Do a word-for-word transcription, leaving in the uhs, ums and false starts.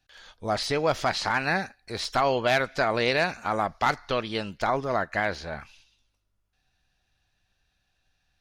La seua façana està oberta a l'era a la part oriental de la casa.